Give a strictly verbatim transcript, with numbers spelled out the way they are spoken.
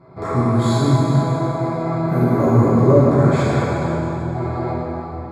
improve sleep, and lower blood pressure.